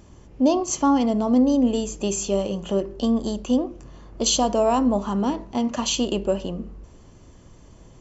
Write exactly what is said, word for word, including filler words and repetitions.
Names found in The nominees' list This Year include Ying E Ding Isadhora Mohamed and Khalil Ibrahim